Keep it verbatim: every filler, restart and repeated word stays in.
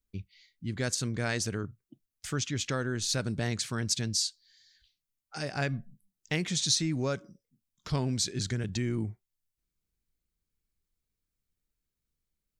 You've got some guys that are first-year starters, Sevyn Banks, for instance. I, I'm anxious to see what Combs is going to do